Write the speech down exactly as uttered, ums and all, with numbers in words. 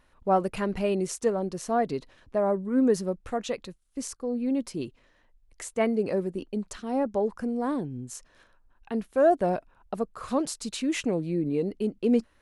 While the campaign is still undecided, there are rumours of a project of fiscal unity extending over the entire Balkan lands, and further of a constitutional union in imitation